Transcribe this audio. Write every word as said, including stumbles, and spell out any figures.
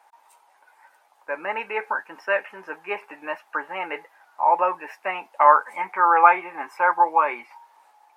The many different conceptions of giftedness presented, although distinct, are interrelated in several ways.